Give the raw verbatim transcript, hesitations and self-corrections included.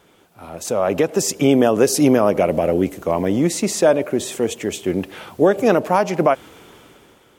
Uh, so I get this email. This email I got about a week ago. I'm a U C Santa Cruz first-year student working on a project about